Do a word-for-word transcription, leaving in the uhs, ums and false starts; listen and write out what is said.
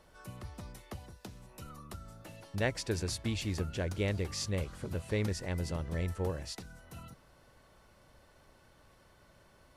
Next is a species of gigantic snake from the famous Amazon rainforest.